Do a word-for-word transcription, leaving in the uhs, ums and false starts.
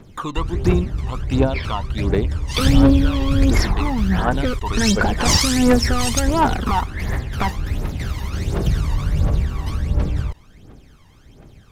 ഖുദബുദ്ദീൻ Bakhtiyar കാക്കിയുടെ